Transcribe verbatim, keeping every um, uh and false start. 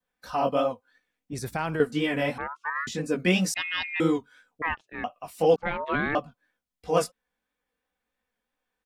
Cabo. He's the founder of D N A and being a full job plus